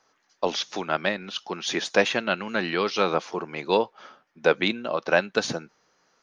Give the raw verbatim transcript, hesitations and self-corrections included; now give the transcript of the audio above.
Els fonaments consisteixen en una llosa de formigó de vint o trenta centímetres.